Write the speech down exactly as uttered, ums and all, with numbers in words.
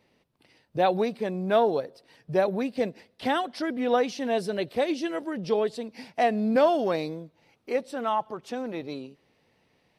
that we can know it, that we can count tribulation as an occasion of rejoicing and knowing it's an opportunity